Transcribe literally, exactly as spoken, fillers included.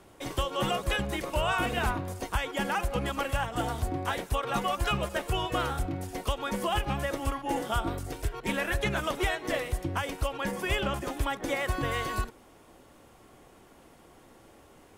Todo lo que el tipo haga, a ella la pone amargada. Ay, por la boca bota espuma, como en forma de burbuja, y le retienen los dientes, ay, como el filo de un machete.